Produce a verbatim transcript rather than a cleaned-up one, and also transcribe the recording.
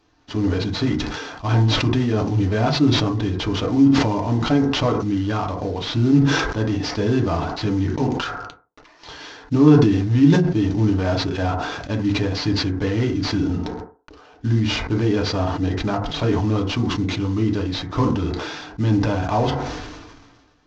Universitet, og han studerer universet, som det tog sig ud for omkring tolv milliarder år siden, da det stadig var temmelig ungt. Noget af det vilde ved universet er, at vi kan se tilbage i tiden. Lys bevæger sig med knap tre hundrede tusind kilometer i sekundet, men da af